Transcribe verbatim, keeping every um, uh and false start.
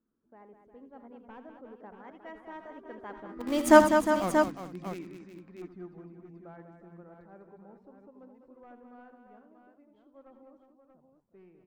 भने बादलको लुकामारीका साथ अधिकतम तापक्रम पुग्नेछ डिग्री थियो भोलि बिहीबार डिसेम्बर अठार को मौसम सम्बन्धी पूर्वानुमान। यहाँ दिन शुभ रहोस्। नमस्ते।